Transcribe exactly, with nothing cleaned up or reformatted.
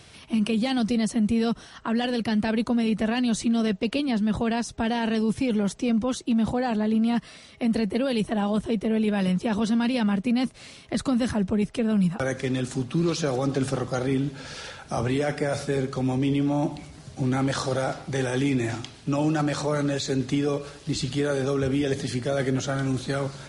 en que ya no tiene sentido hablar del Cantábrico Mediterráneo, sino de pequeñas mejoras para reducir los tiempos y mejorar la línea entre Teruel y Zaragoza y Teruel y Valencia. José María Martínez es concejal por Izquierda Unida. Para que en el futuro se aguante el ferrocarril, habría que hacer como mínimo una mejora de la línea, no una mejora en el sentido ni siquiera de doble vía electrificada que nos han anunciado